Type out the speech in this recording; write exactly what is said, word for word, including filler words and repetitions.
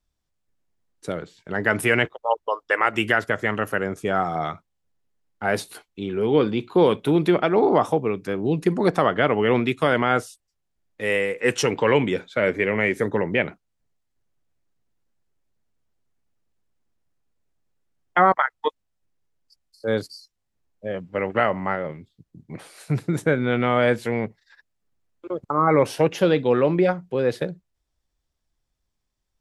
¿sabes? Eran canciones como con temáticas que hacían referencia a, a esto. Y luego el disco tuvo un tiempo, ah, luego bajó, pero tuvo un tiempo que estaba caro, porque era un disco además eh, hecho en Colombia, o sea, es decir, era una edición colombiana. Estaba mal, entonces, eh, pero claro, mal, no, no es un... A los ocho de Colombia, puede ser.